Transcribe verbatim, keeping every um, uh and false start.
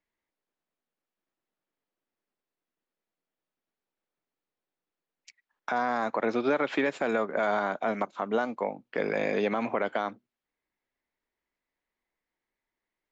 Ah, correcto. Tú te refieres a lo- a- al marjan blanco, que le llamamos por acá.